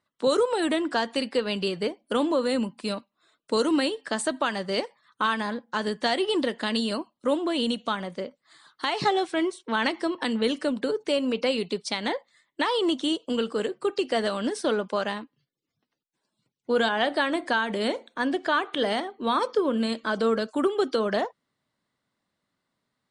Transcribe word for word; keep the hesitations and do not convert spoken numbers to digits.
பொறுமையுடன் காத்திருக்க வேண்டியது ரொம்பவே முக்கியம். பொறுமை கசப்பானது, ஆனால் அது தருகின்ற கனியும் ரொம்ப இனிப்பானது. ஹாய் ஹலோ ஃப்ரெண்ட்ஸ், வணக்கம் and welcome to தேன்மிட்டாய் YouTube channel. நான் இன்னைக்கு உங்களுக்கு ஒரு குட்டி கதை ஒன்று சொல்ல போறேன். ஒரு அழகான காடு. அந்த காட்டுல வாத்து ஒண்ணு அதோட குடும்பத்தோட